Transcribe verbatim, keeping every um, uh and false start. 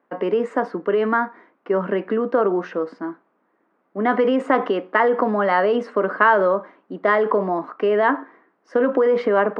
pereza suprema que os recluta orgullosa. Una pereza que, tal como la habéis forjado y tal como os queda, solo puede llevar